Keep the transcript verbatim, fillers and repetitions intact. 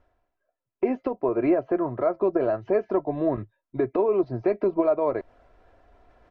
Esto podría ser un rasgo del ancestro común de todos los insectos voladores.